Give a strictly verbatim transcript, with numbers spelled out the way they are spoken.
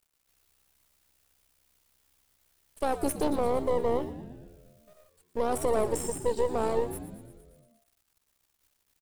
Tá acostumando, né? Nossa, Lago, assistiu demais.